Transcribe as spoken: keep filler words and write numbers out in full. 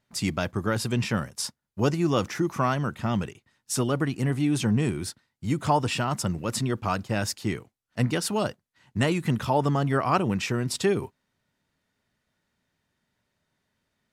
To you by Progressive Insurance. Whether you love true crime or comedy, celebrity interviews or news, you call the shots on what's in your podcast queue. And guess what? Now you can call them on your auto insurance too.